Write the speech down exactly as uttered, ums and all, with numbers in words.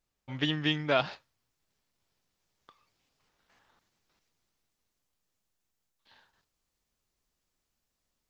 冷冰冰的。